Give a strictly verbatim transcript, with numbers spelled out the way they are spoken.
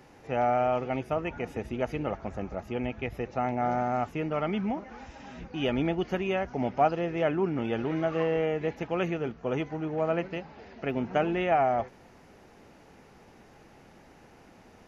Se ha organizado de que se siga haciendo las concentraciones que se están haciendo ahora mismo, y a mí me gustaría, como padre de alumnos y alumnas de, de este colegio, del Colegio Público Guadalete, preguntarle a